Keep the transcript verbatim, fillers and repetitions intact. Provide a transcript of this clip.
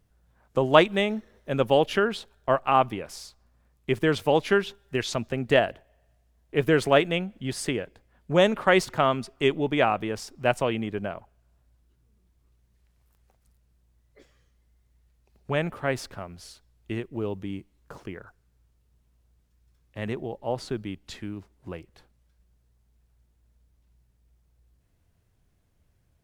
The lightning and the vultures are obvious. If there's vultures, there's something dead. If there's lightning, you see it. When Christ comes, it will be obvious. That's all you need to know. When Christ comes, it will be clear. And it will also be too late.